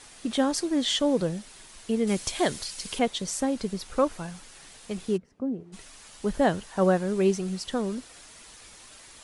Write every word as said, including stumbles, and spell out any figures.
He jostled his shoulder in an attempt to catch a sight of his profile, and he exclaimed, without, however, raising his tone,